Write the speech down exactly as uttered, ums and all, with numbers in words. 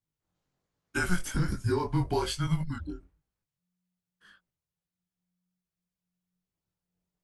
Evet evet ya ben başladım böyle.